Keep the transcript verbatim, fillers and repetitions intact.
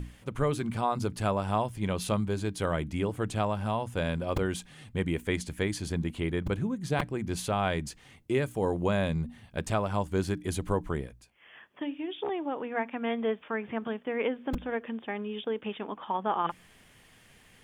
The pros and cons of telehealth, you know, some visits are ideal for telehealth and others, maybe a face-to-face is indicated, but who exactly decides if or when a telehealth visit is appropriate? So usually what we recommend is, for example, if there is some sort of concern, usually a patient will call the office